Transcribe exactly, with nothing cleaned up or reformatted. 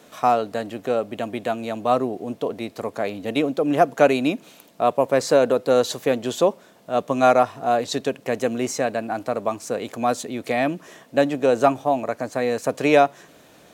hal dan juga bidang-bidang yang baru untuk diterokai. Jadi untuk melihat perkara ini, Profesor Doktor Sufian Jusuf, Pengarah Institut Kajian Malaysia dan Antarabangsa I K M A S U K M, dan juga Zhang Hong, rakan saya Satria